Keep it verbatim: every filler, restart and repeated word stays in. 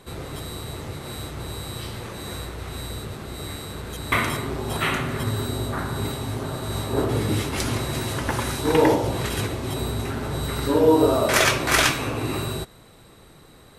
そうだ。